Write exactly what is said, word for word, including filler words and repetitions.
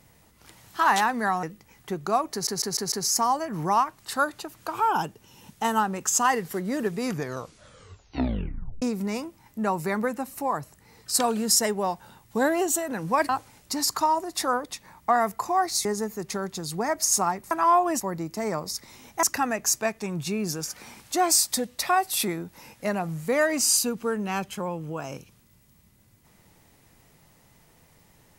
Hi, I'm Marilyn. To go to, to, to, to Solid Rock Church of God, and I'm excited for you to be there. Evening, November the fourth. So you say, well, where is it and what? Just call the church, or of course visit the church's website and always for details. And come expecting Jesus just to touch you in a very supernatural way.